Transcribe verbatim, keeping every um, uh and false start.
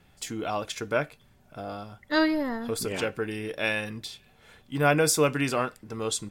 to Alex Trebek, uh, oh yeah, host of yeah. Jeopardy, and you know I know celebrities aren't the most